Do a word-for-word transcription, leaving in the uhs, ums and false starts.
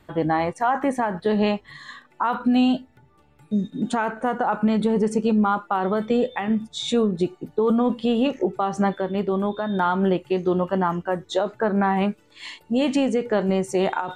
देना है। साथ ही साथ जो है आपने साथ साथ अपने जो है जैसे कि माँ पार्वती एंड शिव जी की दोनों की ही उपासना करनी, दोनों का नाम लेके दोनों का नाम का जप करना है। ये चीज़ें करने से आप